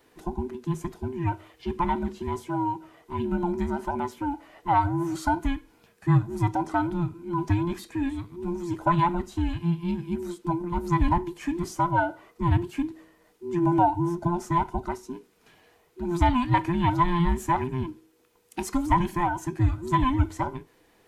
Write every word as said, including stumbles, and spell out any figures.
Trop compliqué, c'est trop dur, j'ai pas la motivation, il me manque des informations. Ah, vous sentez que vous êtes en train de monter une excuse, donc vous y croyez à moitié, et, et, et vous, donc là vous avez l'habitude de savoir, vous avez l'habitude du moment où vous commencez à procrastiner. Donc vous allez l'accueillir, vous allez laisser arriver. Et ce que vous allez faire, c'est que vous allez l'observer.